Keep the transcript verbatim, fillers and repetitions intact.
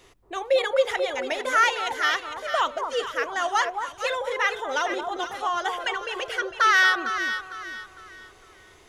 น้องบีน้องบีทำอย่างนั้นไม่ได้ไงคะที่บอกตั้งกี่ครั้งแล้วว่าที่โรงพยาบาลของเรามีโปรโตคอลแล้วทำไมน้องบีไม่ทำตาม